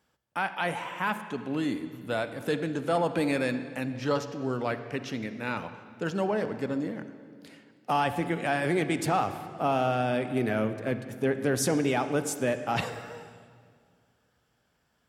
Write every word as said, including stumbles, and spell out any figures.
I, I have to believe that if they'd been developing it and, and just were like pitching it now, there's no way it would get on the air. Uh, I think it, I think it'd be tough. Uh, you know, uh, there there are so many outlets that. Uh,